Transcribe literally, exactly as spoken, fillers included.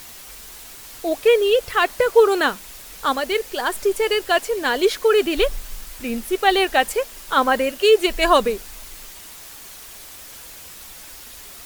ওকে নিয়ে ঠাট্টা করো না। আমাদের ক্লাস টিচারের কাছে নালিশ করে দিলে প্রিন্সিপালের কাছে আমাদেরকেই যেতে হবে।